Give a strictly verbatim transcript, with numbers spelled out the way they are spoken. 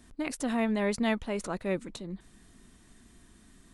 Next to home there is no place like Overton.